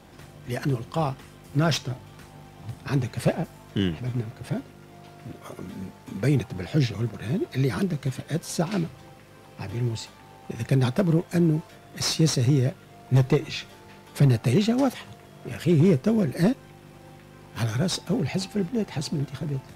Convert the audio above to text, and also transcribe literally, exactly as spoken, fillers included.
لانه القاعه ناشطه عندها كفاءه، احنا بنعمل كفاءه بينت بالحجه والبرهان اللي عندها كفاءات الزعامه. عبير موسى اذا كان نعتبروا انه السياسه هي نتائج فنتائجها واضحه يا اخي. هي توا الان على راس اول حزب في البلاد حسب الانتخابات.